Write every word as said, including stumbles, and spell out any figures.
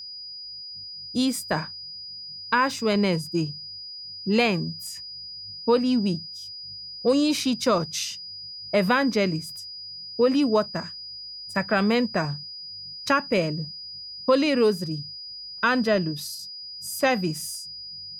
Easter, Ash Wednesday, Lent, Holy Week, Onyishi Church, Evangelist, Holy Water, Sacramental, Chapel, Holy Rosary, Angelus, Service,